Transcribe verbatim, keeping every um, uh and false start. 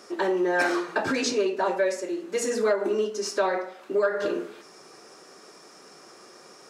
and um, appreciate diversity. This is where we need to start working.